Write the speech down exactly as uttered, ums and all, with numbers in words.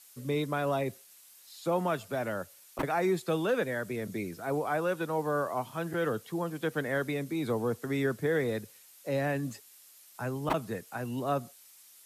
made my life so much better. Like I used to live in Airbnbs. I, I lived in over a hundred or two hundred different Airbnbs over a three year period. And I loved it. I loved